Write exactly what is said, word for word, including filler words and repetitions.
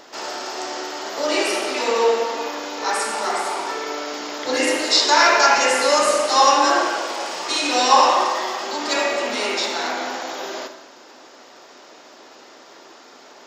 Por isso piorou a situação. Por isso que o estado da pessoa se torna pior do que o primeiro estado.